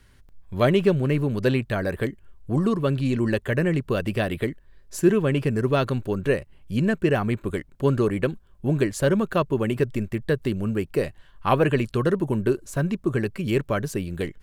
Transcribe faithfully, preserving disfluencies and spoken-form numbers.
வணிக முனைவு முதலீட்டாளர்கள், உள்ளூர் வங்கியிலுள்ள கடனளிப்பு அதிகாரிகள், சிறு வணிக நிர்வாகம் போன்ற இன்னபிற அமைப்புகள் போன்றோரிடம் உங்கள் சருமக்காப்பு வணிகத்தின் திட்டத்தை முன்வைக்க அவர்களைத் தொடர்பு கொண்டு சந்திப்புகளுக்கு ஏற்பாடு செய்யுங்கள்.